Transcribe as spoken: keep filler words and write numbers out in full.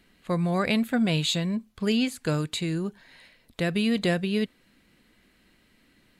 For more information, please go to w w w